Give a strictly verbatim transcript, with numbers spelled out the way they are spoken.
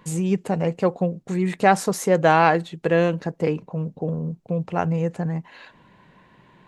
visita, né? Que é o convívio que a sociedade branca tem com, com, com o planeta, né?